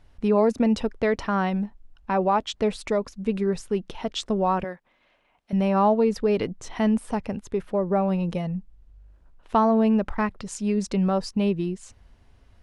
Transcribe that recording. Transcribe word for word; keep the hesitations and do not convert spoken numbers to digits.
The oarsmen took their time. I watched their strokes vigorously catch the water, and they always waited ten seconds before rowing again, following the practice used in most navies.